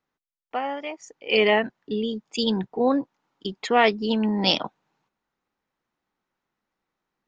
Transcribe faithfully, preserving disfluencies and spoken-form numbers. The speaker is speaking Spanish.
Padres eran Lee Jin-kun y Chua Jin-neo.